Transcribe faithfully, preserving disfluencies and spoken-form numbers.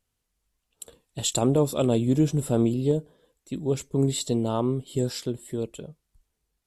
Er stammte aus einer jüdischen Familie, die ursprünglich den Namen Hirschl führte.